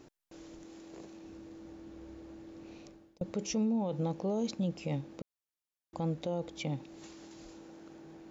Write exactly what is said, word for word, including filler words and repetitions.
так почему одноклассники вконтакте